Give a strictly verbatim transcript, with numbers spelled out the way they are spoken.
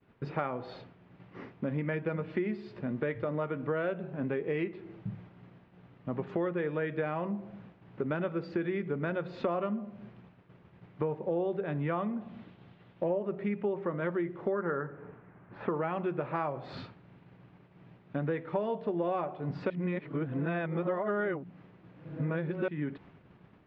his house. Then he made them a feast and baked unleavened bread, and they ate. Now before they lay down, the men of the city, the men of Sodom, both old and young, all the people from every quarter surrounded the house. And they called to Lot and said,